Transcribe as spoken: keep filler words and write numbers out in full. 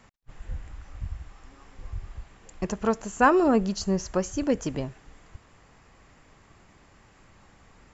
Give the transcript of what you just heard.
это просто самый логичный спасибо тебе